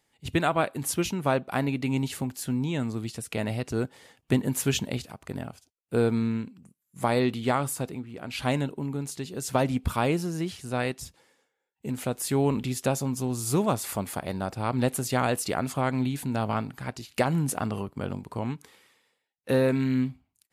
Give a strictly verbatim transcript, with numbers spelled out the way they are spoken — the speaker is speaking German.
Ich bin aber inzwischen, weil einige Dinge nicht funktionieren, so wie ich das gerne hätte, bin inzwischen echt abgenervt. Ähm, weil die Jahreszeit irgendwie anscheinend ungünstig ist, weil die Preise sich seit Inflation, dies, das und so sowas von verändert haben. Letztes Jahr, als die Anfragen liefen, da waren, hatte ich ganz andere Rückmeldungen bekommen. Ähm,